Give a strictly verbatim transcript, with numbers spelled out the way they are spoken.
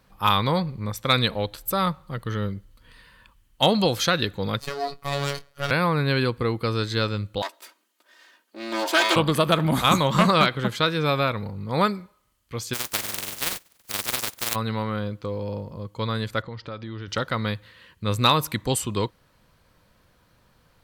Áno, na strane otca, akože on bol všade konateľom, ale reálne nevedel preukázať žiaden plat. No, všade to robil zadarmo. Áno, akože všade zadarmo. No len proste aktuálne máme to konanie v takom štádiu, že čakáme na znalecký posudok